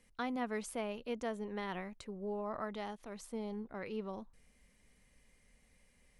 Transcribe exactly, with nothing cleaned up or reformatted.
I never say it doesn't matter to war or death or sin or evil.